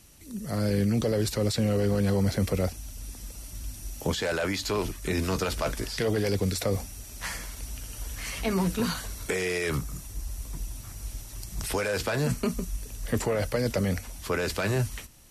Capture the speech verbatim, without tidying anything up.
Eh, nunca la he visto a la señora Begoña Gómez en Ferraz. O sea, la ha visto en otras partes. Creo que ya le he contestado. En Moncloa. Eh, ¿Fuera de España? Fuera de España también. ¿Fuera de España?